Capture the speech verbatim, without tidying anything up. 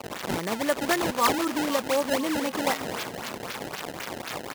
கனவுல கூட நீ வானூர்தியில போவேன்னு நினைக்கல.